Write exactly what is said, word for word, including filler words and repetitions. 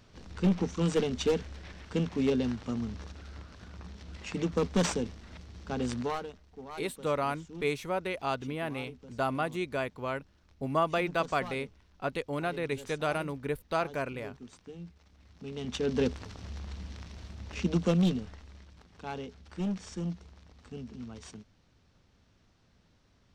când cu frunzele în cer, când cu ele în pământ. Și după păsări care zboară cu aripi. इस दौरान पेशवा दे आदमियां ने दामाजी गायकवाड़, उमाबाई दा पाटे ਅਤੇ ਉਹਨਾਂ ਦੇ ਰਿਸ਼ਤੇਦਾਰਾਂ ਨੂੰ ਗ੍ਰਿਫਤਾਰ ਕਰ ਲਿਆ। Mâine în cel drept. Și după mine, care când sunt, când nu mai sunt.